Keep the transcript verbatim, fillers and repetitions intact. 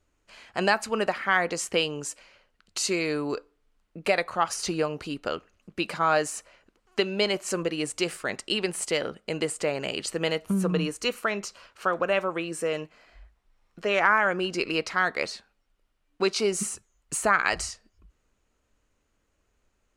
And that's one of the hardest things to get across to young people, because the minute somebody is different, even still in this day and age, the minute mm. somebody is different for whatever reason, they are immediately a target, which is sad.